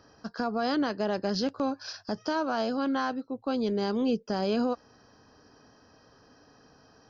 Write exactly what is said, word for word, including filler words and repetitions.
Akaba yanagaragaje ko atabayeho nabi kuko nyina yamwitayeho.